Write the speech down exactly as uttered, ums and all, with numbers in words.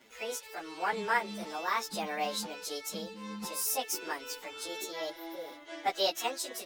increased from one month in the last generation of G T to six months for G T eight E. But the attention to